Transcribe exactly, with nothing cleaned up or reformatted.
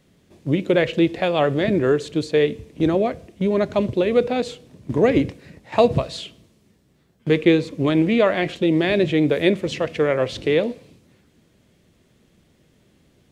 We could actually tell our vendors to say, you know what, you want to come play with us? Great, help us. Because when we are actually managing the infrastructure at our scale,